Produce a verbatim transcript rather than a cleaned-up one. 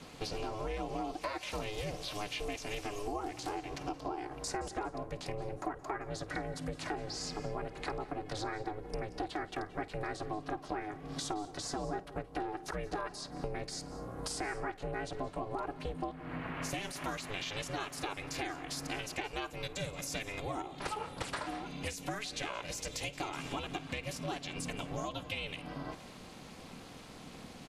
than the real world actually is, which makes it even more exciting to the player. Sam's goggle became an important part of his appearance because we wanted to come up with a design that would make the character recognizable to the player. So the silhouette with the three dots makes Sam recognizable to a lot of people. Sam's first mission is not stopping terrorists, and it's got nothing to do with saving the world. His first job is to take on one of the biggest legends in the world of gaming.